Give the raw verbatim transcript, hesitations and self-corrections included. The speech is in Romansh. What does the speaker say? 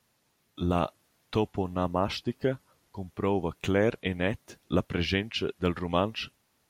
La toponomastica cumprouva cler e net la preschentscha dal rumantsch